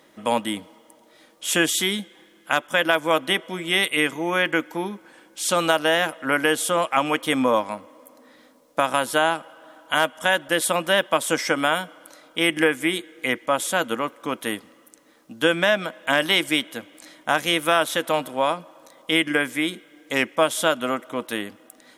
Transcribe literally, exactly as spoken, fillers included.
bandits. Ceux-ci, après l'avoir dépouillé et roué de coups, s'en allèrent, le laissant à moitié mort. Par hasard, un prêtre descendait par ce chemin, et il le vit et passa de l'autre côté. De même, un lévite arriva à cet endroit, et il le vit et passa de l'autre côté.